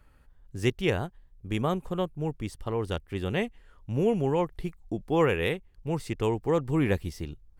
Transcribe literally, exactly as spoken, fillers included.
যেতিয়া বিমানখনত মোৰ পিছফালৰ যাত্ৰীজনে মোৰ মূৰৰ ঠিক ওপৰেৰে মোৰ ছিটৰ ওপৰত ভৰি ৰাখিছিল